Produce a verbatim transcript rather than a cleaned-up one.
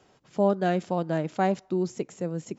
four nine four nine five two six seven six